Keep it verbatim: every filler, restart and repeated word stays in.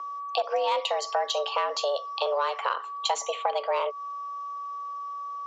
It re-enters Bergen County in Wyckoff just before the Grand